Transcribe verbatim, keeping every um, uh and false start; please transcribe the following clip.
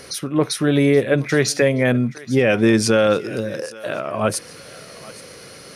It looks really interesting, and yeah, there's a. Uh, uh, I